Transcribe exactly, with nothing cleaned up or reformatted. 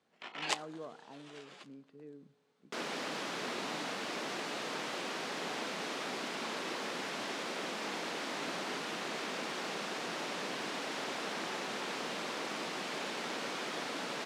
And now you are angry with me too.